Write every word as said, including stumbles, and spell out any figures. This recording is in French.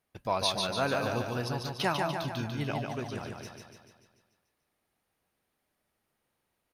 Réparation navale représente quarante-deux mille emplois directs.